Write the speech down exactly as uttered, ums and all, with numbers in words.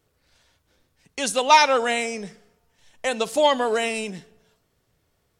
is the latter rain and the former rain